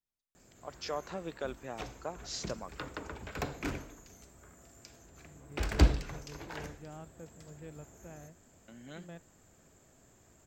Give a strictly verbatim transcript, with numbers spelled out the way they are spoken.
और चौथा विकल्प है आपका स्टमक। जहाँ तक मुझे लगता है मैं